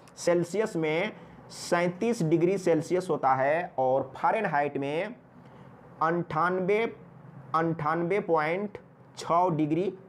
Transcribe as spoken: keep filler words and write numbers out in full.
Celsius में सैंतीस degree Celsius होता है और फ़ारेनहाइट में अंठानवे अंठानवे पॉइंट छः डिग्री